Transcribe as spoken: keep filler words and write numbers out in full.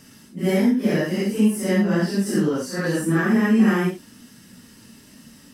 Then get a fifteen cent bunch of tulips for just nine ninety-nine.